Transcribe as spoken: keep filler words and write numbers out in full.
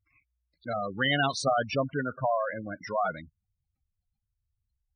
uh, ran outside, jumped in her car, and went driving.